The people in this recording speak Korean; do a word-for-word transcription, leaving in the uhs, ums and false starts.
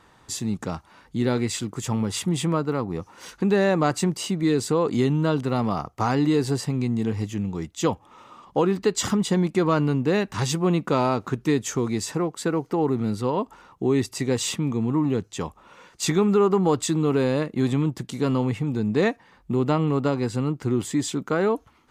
있으니까 일하기 싫고 정말 심심하더라고요. 근데 마침 티비에서 옛날 드라마 발리에서 생긴 일을 해주는 거 있죠. 어릴 때 참 재밌게 봤는데 다시 보니까 그때의 추억이 새록새록 떠오르면서 오에스티가 심금을 울렸죠. 지금 들어도 멋진 노래, 요즘은 듣기가 너무 힘든데 노닥노닥에서는 들을 수 있을까요?